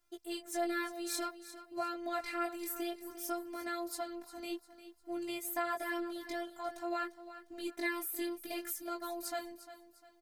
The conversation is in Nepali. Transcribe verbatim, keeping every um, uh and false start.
एकजना बिशप वा मठाधीशले उत्सव मनाउँछन् भने उनले सादा मिटर अथवा मित्रा सिम्प्लेक्स लगाउँछन्।